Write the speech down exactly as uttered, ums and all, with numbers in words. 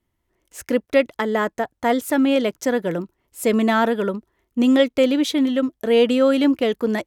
scripted അല്ലാത്ത തത്സമയ ലെക്ചറുകളും സെമിനാറുകളും നിങ്ങൾ ടെലിവിഷനിലും റേഡിയോയിലും കേൾക്കുന്ന